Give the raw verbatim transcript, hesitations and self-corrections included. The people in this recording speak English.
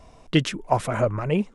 Did you offer her money?